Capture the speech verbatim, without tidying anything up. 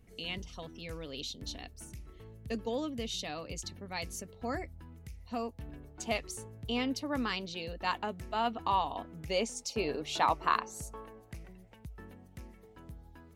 and healthier relationships. The goal of this show is to provide support, hope, tips, and to remind you that above all, this too shall pass.